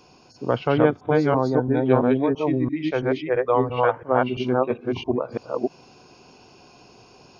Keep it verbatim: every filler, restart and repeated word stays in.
و شاید پای آینده جامعه ما چیزی بیش از یک اقدام شهروند شرکت خوب است.